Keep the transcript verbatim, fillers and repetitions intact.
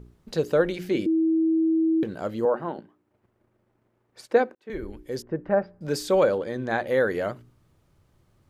to thirty feet of your home. Step two is to test the soil in that area